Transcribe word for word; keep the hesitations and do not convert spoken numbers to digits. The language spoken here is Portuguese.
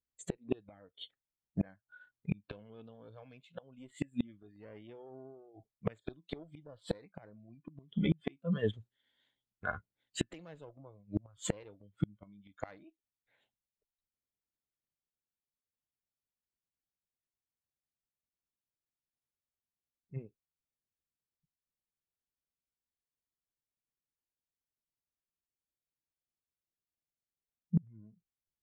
Stay in the Dark, né? Então eu, não, eu realmente não li esses livros. E aí eu... Mas pelo que eu vi da série, cara, é muito, muito bem feita mesmo, né? Você tem mais alguma, alguma série, algum filme pra me indicar aí? Hum. Uhum.